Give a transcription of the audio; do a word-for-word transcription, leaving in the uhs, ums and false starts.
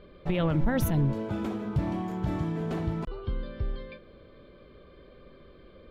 feel in person.